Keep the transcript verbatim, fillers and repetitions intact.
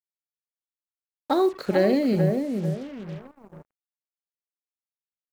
아 아 그래? 그래?